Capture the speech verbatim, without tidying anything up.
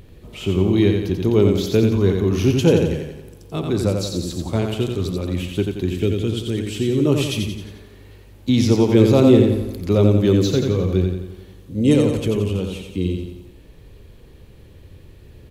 Przywołuję tytułem wstępu jako życzenie, aby zacni słuchacze doznali szczypty świątecznej przyjemności i zobowiązanie dla mówiącego, aby nie obciążać i